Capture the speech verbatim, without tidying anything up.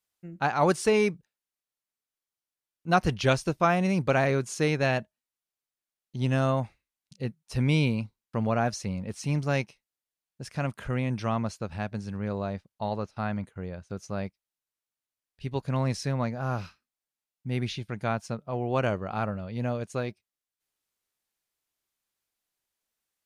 Mm. I, I would say, not to justify anything, but I would say that, you know, it to me, from what I've seen, it seems like this kind of Korean drama stuff happens in real life all the time in Korea. So it's like people can only assume like, ah, maybe she forgot something or whatever. I don't know. You know, it's like,